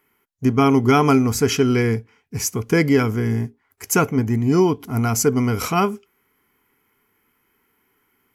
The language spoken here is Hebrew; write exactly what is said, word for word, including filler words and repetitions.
דיברנו גם על נושא של אסטרטגיה וקצת מדיניות, הנעשה במרחב.